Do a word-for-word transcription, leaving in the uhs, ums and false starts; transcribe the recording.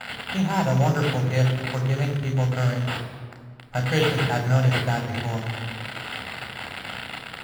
He had a wonderful gift for giving people courage. Patricius had noticed that before.